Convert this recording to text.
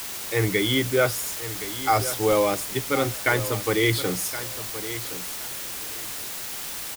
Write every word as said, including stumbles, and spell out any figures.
engaidas, as well as different kinds of variations.